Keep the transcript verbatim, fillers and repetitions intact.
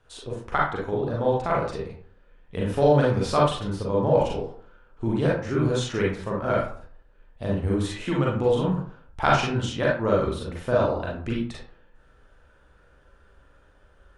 of practical immortality, informing the substance of a mortal, who yet drew her strength from earth, and in whose human bosom passions yet rose and fell and beat,